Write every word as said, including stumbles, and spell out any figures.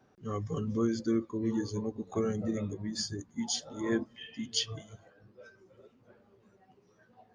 na Urban Boys dore ko bigeze no gukorana indirimbo bise ‘Ich liebe dich ey’.